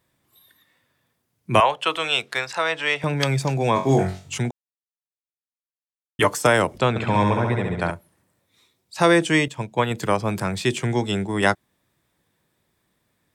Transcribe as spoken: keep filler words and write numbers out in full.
마오쩌둥이 이끈 사회주의 혁명이 성공하고 중국 역사에 없던 경험을 하게 됩니다. 사회주의 정권이 들어선 당시 중국 인구 약